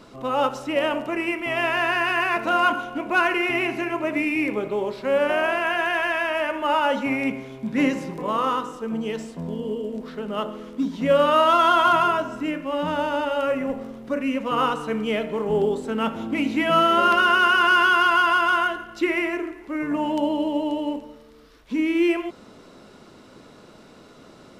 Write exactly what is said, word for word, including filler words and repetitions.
По всем приметам болезнь любви в душе моей, без вас мне скучно, я зеваю, при вас мне грустно, я терплю. И